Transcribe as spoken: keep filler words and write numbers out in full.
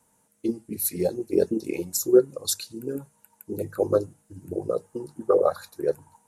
Inwiefern werden die Einfuhren aus China in den kommenden Monaten überwacht werden?